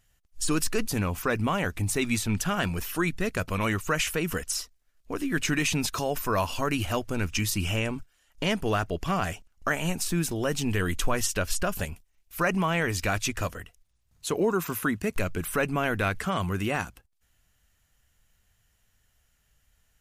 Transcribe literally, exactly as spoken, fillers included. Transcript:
So it's good to know Fred Meyer can save you some time with free pickup on all your fresh favorites. Whether your traditions call for a hearty helping of juicy ham, ample apple pie, or Aunt Sue's legendary twice-stuffed stuffing, Fred Meyer has got you covered. So order for free pickup at fred meyer dot com or the app.